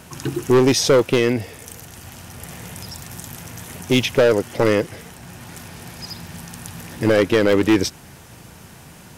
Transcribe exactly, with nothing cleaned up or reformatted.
really soak in each garlic plant. And I, again, I would do this